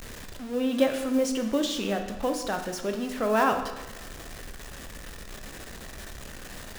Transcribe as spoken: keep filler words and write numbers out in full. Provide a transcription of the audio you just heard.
What do you get from Mister Bushy at the post office? What do you throw out?